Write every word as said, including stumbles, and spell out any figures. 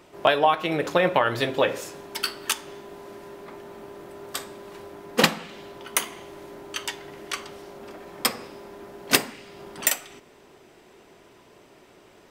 by locking the clamp arms in place.